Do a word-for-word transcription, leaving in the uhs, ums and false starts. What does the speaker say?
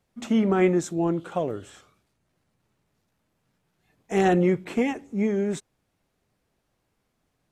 T minus one colors. And you can't use